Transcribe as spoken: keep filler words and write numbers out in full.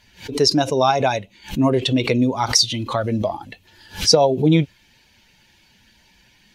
with this methyl iodide in order to make a new oxygen-carbon bond. So when you